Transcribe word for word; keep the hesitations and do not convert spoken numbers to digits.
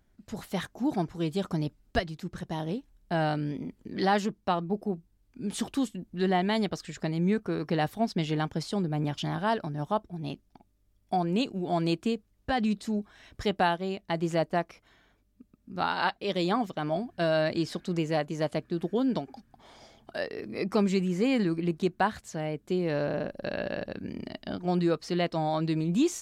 Pour faire court, on pourrait dire qu'on n'est pas du tout préparé. Euh, là, je parle beaucoup, surtout de l'Allemagne, parce que je connais mieux que, que la France, mais j'ai l'impression, de manière générale, en Europe, on est, on est ou on n'était pas du tout préparé à des attaques bah, aériennes, vraiment, euh, et surtout des, des attaques de drones. Donc, euh, comme je disais, le, le Gepard, ça a été euh, euh, rendu obsolète en, en deux mille dix.